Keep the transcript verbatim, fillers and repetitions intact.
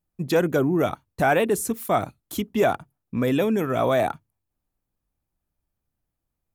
jar garura tare da siffa kifiya mai launin rawaya.